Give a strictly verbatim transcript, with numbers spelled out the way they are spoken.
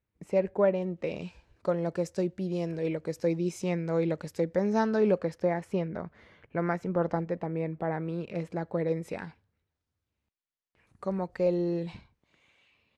ser coherente con lo que estoy pidiendo y lo que estoy diciendo y lo que estoy pensando y lo que estoy haciendo. Lo más importante también para mí es la coherencia. Como que el,